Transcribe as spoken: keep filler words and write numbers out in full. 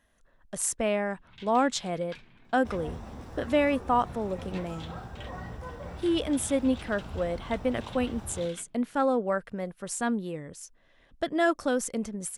A spare, large-headed, ugly, but very thoughtful-looking man. He and Sidney Kirkwood had been acquaintances and fellow workmen for some years, but no close intimacy